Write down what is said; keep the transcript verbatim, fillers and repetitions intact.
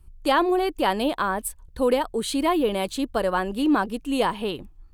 त्यामुळे त्याने आज थोड्या उशिरा येण्याची परवानगी मागितली आहे.